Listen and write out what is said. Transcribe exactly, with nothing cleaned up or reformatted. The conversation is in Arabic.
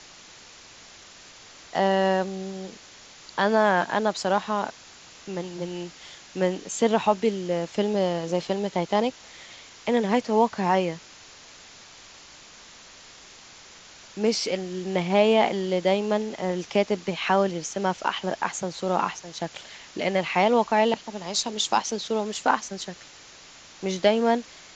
أم، انا انا بصراحه من من من سر حبي الفيلم زي فيلم تايتانيك ان نهايته واقعيه، مش النهايه اللي دايما الكاتب بيحاول يرسمها في احلى احسن صوره واحسن شكل. لان الحياه الواقعيه اللي احنا بنعيشها مش في احسن صوره ومش في احسن شكل. مش دايما